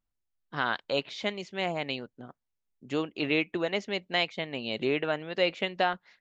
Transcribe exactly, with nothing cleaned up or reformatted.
हाँ, एक्शन इसमें है नहीं उतना। जो रेड टू है ना, इसमें इतना एक्शन नहीं है। रेड वन में तो एक्शन था,